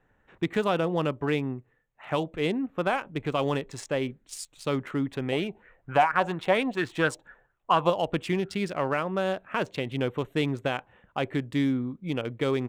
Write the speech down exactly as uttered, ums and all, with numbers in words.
Because I don't want to bring help in for that, because I want it to stay so true to me, that hasn't changed. It's just other opportunities around there has changed, you know, for things that I could do, you know, going